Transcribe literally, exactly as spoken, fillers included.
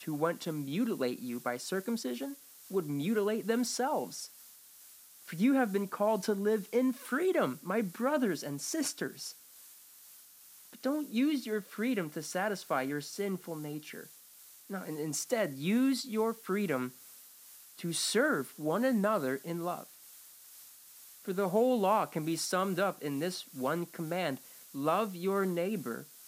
to want to mutilate you by circumcision would mutilate themselves. For you have been called to live in freedom, my brothers and sisters. But don't use your freedom to satisfy your sinful nature. No, and instead, use your freedom to serve one another in love. For the whole law can be summed up in this one command: love your neighbor